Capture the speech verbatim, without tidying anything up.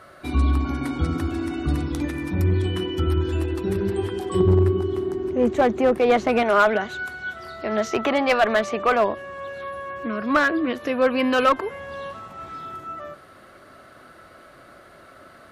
He dicho al tío que ya sé que no hablas. Y aún así quieren llevarme al psicólogo. Normal, me estoy volviendo loco.